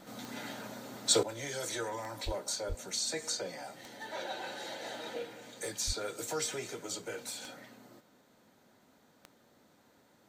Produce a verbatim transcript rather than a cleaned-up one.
So when you have your alarm clock set for six a.m., it's uh, the first week it was a bit